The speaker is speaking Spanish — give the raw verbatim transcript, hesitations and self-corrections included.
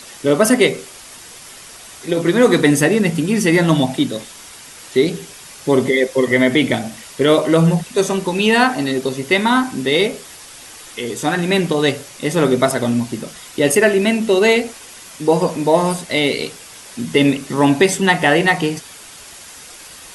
Lo que pasa es que lo primero que pensaría en extinguir serían los mosquitos, ¿sí? Porque, porque me pican. Pero los mosquitos son comida en el ecosistema de... eh, son alimento de... Eso es lo que pasa con el mosquito. Y al ser alimento de, vos, vos eh, te rompes una cadena que es